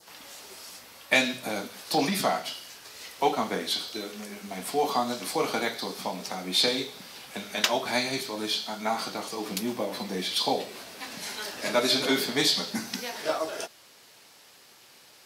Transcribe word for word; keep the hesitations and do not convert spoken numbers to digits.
En uh, Ton Lievaert, ook aanwezig, de, mijn voorganger, de vorige rector van het H W C. En, en ook hij heeft wel eens nagedacht over nieuwbouw van deze school. En dat is een eufemisme. Ja.